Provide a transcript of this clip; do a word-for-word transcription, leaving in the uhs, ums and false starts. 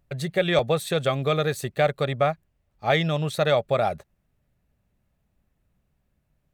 ଆଜିକାଲି ଅବଶ୍ୟ ଜଙ୍ଗଲରେ ଶିକାର୍ କରିବା, ଆଇନ୍ ଅନୁସାରେ ଅପରାଧ୍ ।